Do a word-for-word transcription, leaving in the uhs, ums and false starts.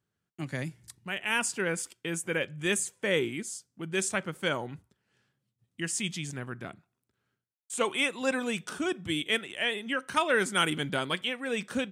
Okay. My asterisk is that at this phase, with this type of film, your C G's never done. So it literally could be, and, and your color is not even done. Like, it really could